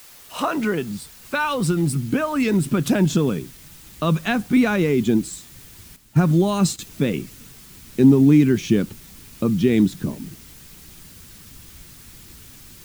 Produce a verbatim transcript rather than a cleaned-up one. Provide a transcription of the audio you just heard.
hundreds, thousands, billions potentially of F B I agents have lost faith in the leadership of James Comey.